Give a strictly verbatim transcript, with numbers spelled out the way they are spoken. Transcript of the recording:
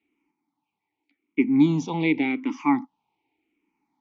It means only that the heart